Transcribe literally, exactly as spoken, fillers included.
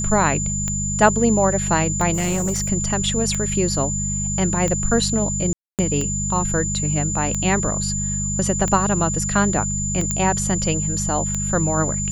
pride, doubly mortified by Naomi's contemptuous refusal and by the personal indignity offered to him by Ambrose, was at the bottom of his conduct in absenting himself from Morwick.